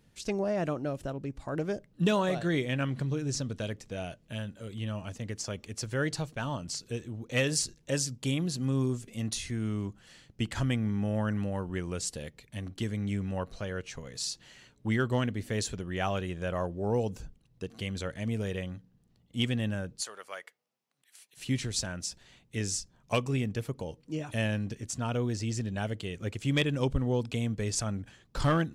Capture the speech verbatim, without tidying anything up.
interesting way. I don't know if that'll be part of it. No, I agree. And I'm completely sympathetic to that. And, uh, you know, I think it's like, it's a very tough balance. It, as, as games move into becoming more and more realistic and giving you more player choice, we are going to be faced with the reality that our world that games are emulating, even in a sort of like future sense, is ugly and difficult. Yeah. And it's not always easy to navigate. Like if you made an open world game based on current